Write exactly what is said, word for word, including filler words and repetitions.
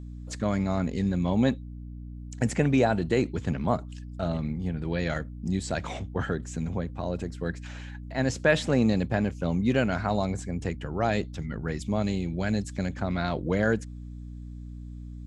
what's going on in the moment, it's going to be out of date within a month. Um, you know, the way our news cycle works and the way politics works. And especially in independent film, you don't know how long it's going to take to write, to raise money, when it's going to come out, where it's